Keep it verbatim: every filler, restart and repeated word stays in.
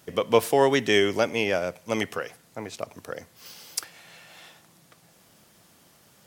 But before we do, let me uh, let me pray. Let me stop and pray.